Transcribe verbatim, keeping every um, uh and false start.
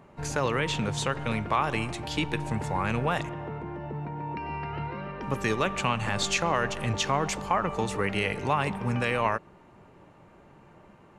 acceleration of circling body to keep it from flying away. But the electron has charge, and charged particles radiate light when they are